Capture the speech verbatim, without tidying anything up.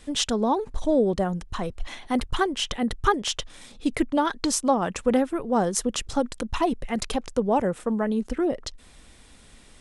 launched a long pole down the pipe, and punched and punched. He could not dislodge whatever it was which plugged the pipe and kept the water from running through it.